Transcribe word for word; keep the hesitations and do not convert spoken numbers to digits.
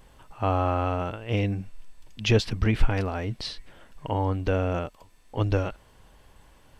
uh, and just a brief highlights on the on the